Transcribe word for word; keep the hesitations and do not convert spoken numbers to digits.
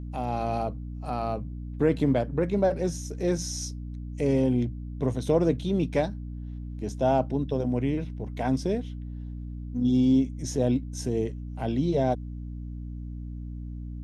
a, a Breaking Bad. Breaking Bad es, es el profesor de química que está a punto de morir por cáncer y se, al- se alía